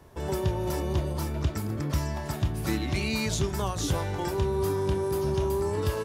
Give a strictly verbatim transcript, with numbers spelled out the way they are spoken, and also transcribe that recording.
Feliz o nosso amor.